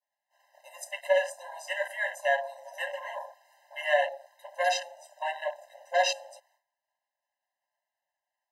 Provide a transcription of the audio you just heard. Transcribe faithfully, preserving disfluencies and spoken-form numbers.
And it's because there was interference happening within the room. We had compressions, lining up with compressions,